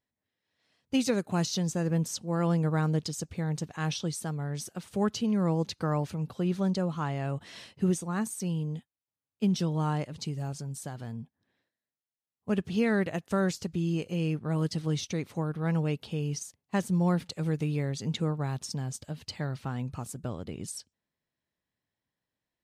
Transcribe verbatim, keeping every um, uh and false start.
These are the questions that have been swirling around the disappearance of Ashley Summers, a fourteen-year-old girl from Cleveland, Ohio, who was last seen in July of two thousand seven. What appeared at first to be a relatively straightforward runaway case has morphed over the years into a rat's nest of terrifying possibilities.